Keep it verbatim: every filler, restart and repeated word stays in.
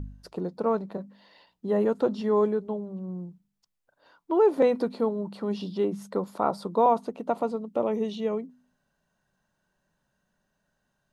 música eletrônica, e aí eu tô de olho num, num evento que, um, que uns D Js que eu faço gosta, que tá fazendo pela região